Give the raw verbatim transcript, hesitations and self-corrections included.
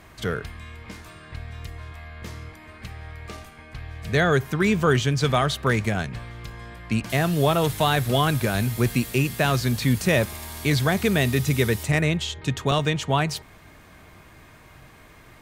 There are three versions of our spray gun. The M one oh five wand gun with the eight thousand two tip is recommended to give a ten inch to twelve inch wide